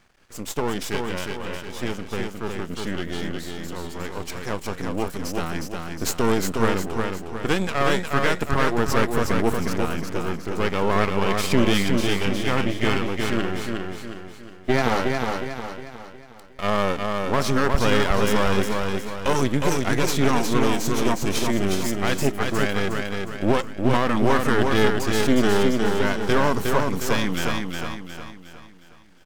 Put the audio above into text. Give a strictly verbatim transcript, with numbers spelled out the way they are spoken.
some story shit that, that she hasn't played first-person shooter games, so I was like, oh, check out fucking Wolfenstein. The story is incredible. But then I forgot the part where it's like fucking Wolfenstein, because there's like a lot of like shooting and shit, and you gotta be good at like shooters. Yeah, yeah, yeah. Uh, uh, watching her play, I was like, oh, you guys, I guess you don't really, since you don't play shooters, I take for granted what Modern Warfare did to shooters, that they're all the fucking same now.